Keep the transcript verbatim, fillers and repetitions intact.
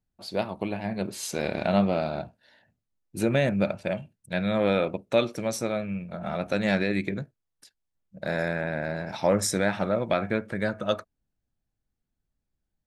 سباحة وكل حاجة، بس آه، أنا ب... زمان بقى فاهم يعني، أنا ب- بطلت مثلا على تانية إعدادي كده، آه، حوار السباحة ده، وبعد كده اتجهت أكتر